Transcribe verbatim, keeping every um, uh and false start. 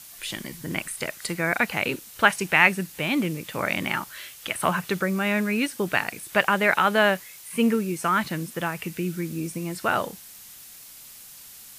option is the next step to go, okay, plastic bags are banned in Victoria now. Guess I'll have to bring my own reusable bags. But are there other single-use items that I could be reusing as well?